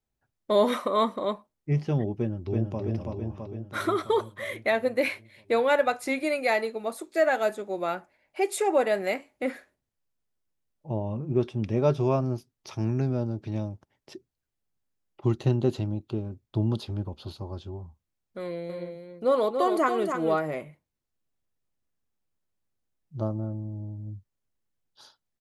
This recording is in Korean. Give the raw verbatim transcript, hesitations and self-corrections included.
어, 어, 어. 일 점 오 배는 너무 빠르다. 야, 근데 영화를 막 즐기는 게 아니고 막 숙제라 가지고 막 해치워 버렸네. 어, 이거 좀 내가 좋아하는 장르면은 그냥 제- 볼 텐데 재밌게 너무 재미가 없었어가지고. 음, 넌 어떤 장르 좋아해? 나는